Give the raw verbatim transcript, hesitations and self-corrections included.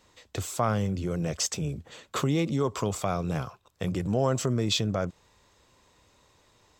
to find your next team. Create your profile now and get more information by